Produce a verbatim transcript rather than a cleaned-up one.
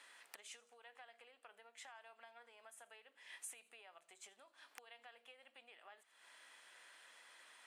തൃശൂർ പൂരം കലക്കലിൽ പ്രതിപക്ഷ ആരോപണങ്ങൾ നിയമസഭയിലും C P I ആവർത്തിച്ചിരുന്നു. Pooram കലക്കിയതിന് പിന്നിൽ